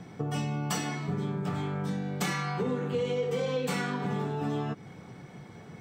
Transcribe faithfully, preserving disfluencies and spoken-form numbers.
Porque dei amor.